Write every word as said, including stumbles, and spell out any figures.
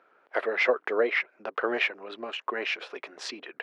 After a short duration, the permission was most graciously conceded.